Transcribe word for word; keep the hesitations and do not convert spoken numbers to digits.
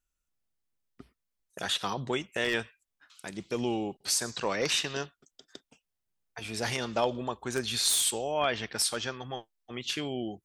Acho que é uma boa ideia. Ali pelo centro-oeste, né? Às vezes arrendar alguma coisa de soja, que a soja normalmente o,